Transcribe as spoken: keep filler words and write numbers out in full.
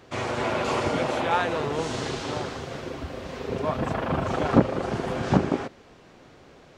Shine on the road. Watch.